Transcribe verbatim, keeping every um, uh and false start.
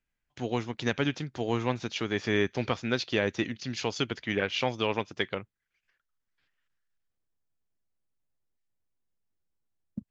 pour rejoindre, qui n'a pas d'ultime pour rejoindre cette chose. Et c'est ton personnage qui a été ultime chanceux parce qu'il a la chance de rejoindre cette école.